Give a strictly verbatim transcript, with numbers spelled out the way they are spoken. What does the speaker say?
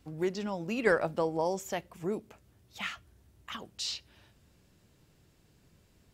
original leader of the Lulzsec group. Yeah, ouch.